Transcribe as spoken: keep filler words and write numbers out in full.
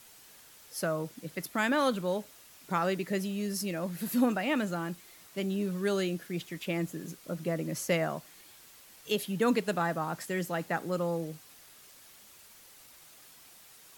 So if it's Prime eligible, probably because you use, you know, Fulfillment by Amazon, then you've really increased your chances of getting a sale. If you don't get the buy box, there's like that little